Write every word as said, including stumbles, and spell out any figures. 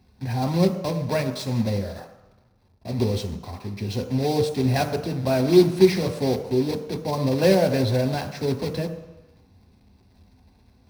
The hamlet of Branksome-Bare, a dozen cottages at most, inhabited by rude fisher folk who looked upon the laird as their natural protector.